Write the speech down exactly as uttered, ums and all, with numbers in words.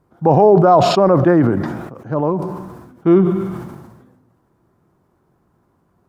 Behold, thou son of David. Hello? Who?